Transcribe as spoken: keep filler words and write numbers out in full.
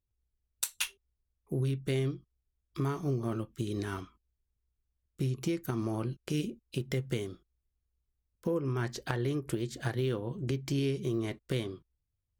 Wi pem ma ongolo pii nam. Pii tye ka mol ki ite pem. Pol mac aling twic aryo gitye inget pem.